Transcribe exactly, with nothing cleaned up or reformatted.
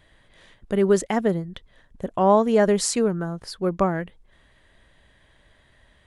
but it was evident that all the other sewer mouths were barred.